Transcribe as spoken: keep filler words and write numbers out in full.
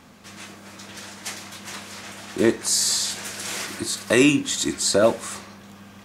It's it's aged itself.